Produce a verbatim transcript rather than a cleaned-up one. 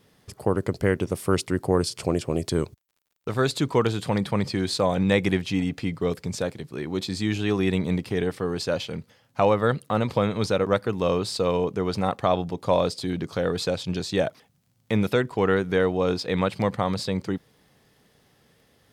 quarter compared to the first three quarters of twenty twenty-two? The first two quarters of twenty twenty-two saw a negative G D P growth consecutively, which is usually a leading indicator for a recession. However, unemployment was at a record low, so there was not probable cause to declare a recession just yet. In the third quarter, there was a much more promising three